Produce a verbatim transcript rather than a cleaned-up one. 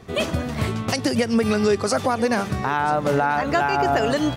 Anh tự nhận mình là người có giác quan thế nào? À là anh có là... cái, cái sự linh